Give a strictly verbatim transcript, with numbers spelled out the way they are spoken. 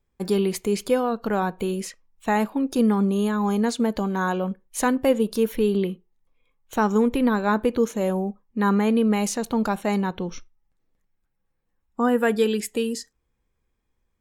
Ο ευαγγελιστής και ο ακροατής θα έχουν κοινωνία ο ένας με τον άλλον σαν παιδικοί φίλοι. Θα δουν την αγάπη του Θεού να μένει μέσα στον καθένα τους. Ο Ευαγγελιστής